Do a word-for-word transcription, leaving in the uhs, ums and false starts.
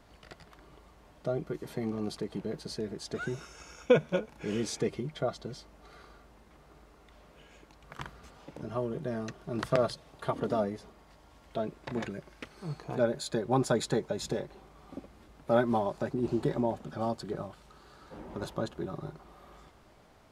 Don't put your finger on the sticky bit to see if it's sticky. It is sticky, trust us. And hold it down, and the first couple of days, don't wiggle it. Okay. Let it stick. Once they stick, they stick. They don't mark. They can, you can get them off, but they're hard to get off. But they're supposed to be like that.